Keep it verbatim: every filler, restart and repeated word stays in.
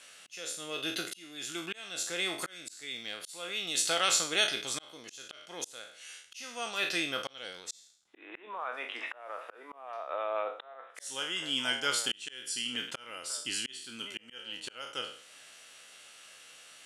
частного детектива из Любляны, скорее украинское имя. В Словении с Тарасом вряд ли познакомишься так просто. Чем вам это имя понравилось? В Словении иногда встречается имя Тарас. Известен, например, литератор